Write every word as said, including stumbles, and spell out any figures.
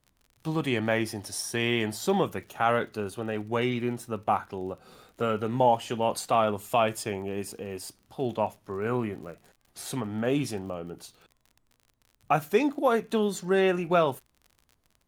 bloody amazing to see. And some of the characters, when they wade into the battle, the the martial arts style of fighting is is pulled off brilliantly. Some amazing moments. I think what it does really well